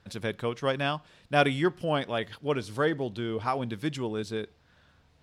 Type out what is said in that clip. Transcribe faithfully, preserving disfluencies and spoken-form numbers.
head coach right now. Now, to your point, like, what does Vrabel do? How individual is it?